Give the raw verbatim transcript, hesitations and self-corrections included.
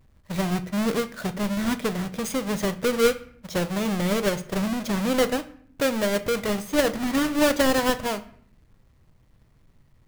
रात में एक खतरनाक इलाके से गुजरते हुए जब मैं नए रेस्तरां में जाने लगा तो मैं तो डर से अधमरा हुआ जा रहा था।